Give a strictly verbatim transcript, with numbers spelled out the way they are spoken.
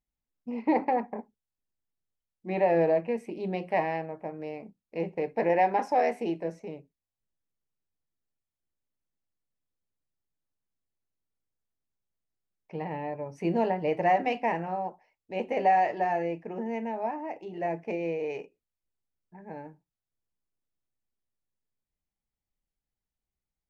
Mira, de verdad que sí. Y Mecano también. Este, pero era más suavecito, sí. Claro. Sí, no, las letras de Mecano, este, la, la de Cruz de Navaja y la que. Ajá.